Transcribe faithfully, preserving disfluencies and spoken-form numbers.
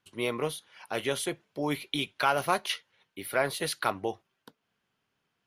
sus miembros a Josep Puig i Cadafalch y Francesc Cambó.